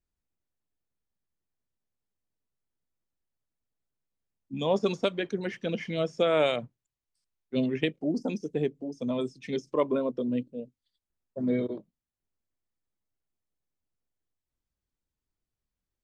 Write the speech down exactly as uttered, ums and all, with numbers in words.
Nossa, eu não sabia que os mexicanos tinham essa, digamos, repulsa, não sei se é repulsa, não, mas eu tinha esse problema também com o meu.